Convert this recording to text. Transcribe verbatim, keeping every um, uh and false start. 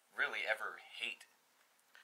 really ever hate.